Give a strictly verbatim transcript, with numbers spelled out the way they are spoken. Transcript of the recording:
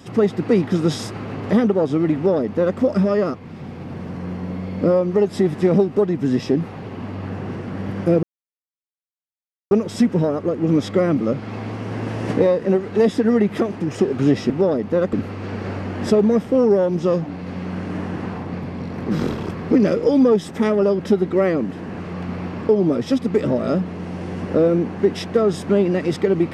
place to be because the handlebars are really wide. They're quite high up um, relative to your whole body position. Uh, they're not super high up like it was on a Scrambler. They're in a, they're in a really comfortable sort of position, wide. They're, so my forearms are, you know, almost parallel to the ground. Almost, just a bit higher, um, which does mean that it's going to be